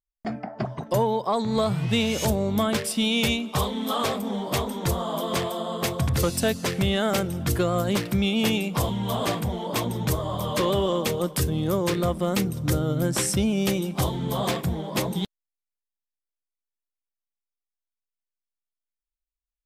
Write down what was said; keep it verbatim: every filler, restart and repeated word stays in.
Oh Allah the Almighty, Allahu Allah, protect me and guide me, Allahu Allah, oh, to your love and mercy, Allahu Allah.